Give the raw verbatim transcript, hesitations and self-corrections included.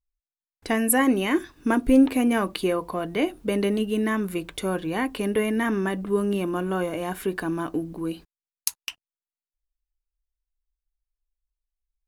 Tanzania, ma piny Kenya okiewo kode, bende nigi Nam Victoria, kendo e nam maduong'ie moloyo e Afrika ma Ugwe.